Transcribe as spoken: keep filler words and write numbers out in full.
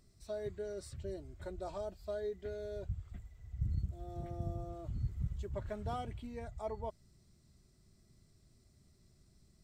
साइड سترین کندهار ساید چې په کندهار کې هر وخت